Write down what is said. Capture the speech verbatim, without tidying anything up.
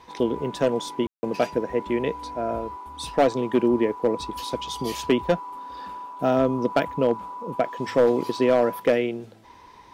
little internal speaker on the back of the head unit. Uh, surprisingly good audio quality for such a small speaker. Um, the back knob, back control is the R F gain